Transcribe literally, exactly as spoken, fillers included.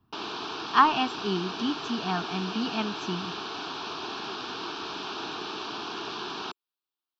I S A, D T L and B M T.